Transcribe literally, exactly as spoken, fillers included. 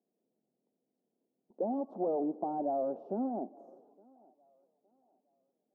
That's where we find our assurance.